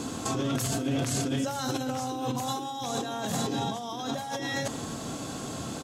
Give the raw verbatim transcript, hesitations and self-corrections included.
زهرا مادر مادر